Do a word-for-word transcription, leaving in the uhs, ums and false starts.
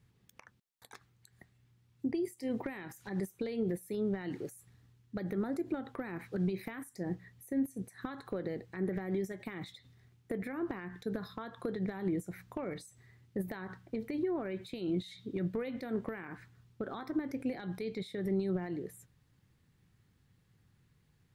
These two graphs are displaying the same values, but the multiplot graph would be faster since it's hard-coded and the values are cached. The drawback to the hard-coded values, of course, is that if the U R I changed, your breakdown graph would automatically update to show the new values.